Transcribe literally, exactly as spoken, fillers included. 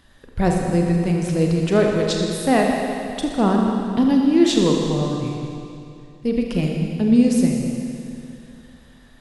Presently the things Lady Droitwich had said took on an unusual quality. They became amusing.